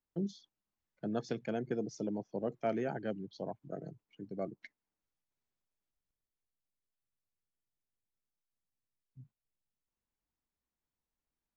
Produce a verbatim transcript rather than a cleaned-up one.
بس كان نفس الكلام كده، بس لما اتفرجت عليه عجبني بصراحة بأمانة، مش هكدب عليك.